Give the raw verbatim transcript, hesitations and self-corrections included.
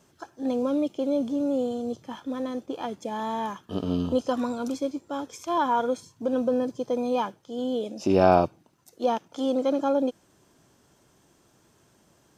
Neng mah mikirnya gini, nikah mah nanti aja. Mm-mm. Nikah mah nggak bisa dipaksa, harus bener-bener kitanya yakin. Siap. Yakin kan kalau nikah